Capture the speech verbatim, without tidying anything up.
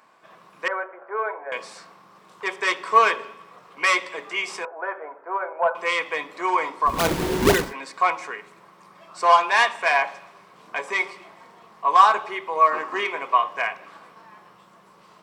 They would be doing this if they could make a decent living doing what they have been doing for hundreds of years in this country. So on that fact, I think a lot of people are in agreement about that.